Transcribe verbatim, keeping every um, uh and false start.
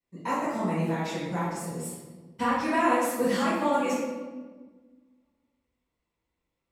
ethical manufacturing practices. Pack your bags with high-quality